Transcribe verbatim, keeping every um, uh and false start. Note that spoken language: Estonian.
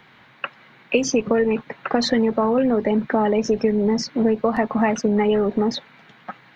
Esikolmik kas on juba olnud M K-l esikümnes või kohe-kohe sinna jõudmas.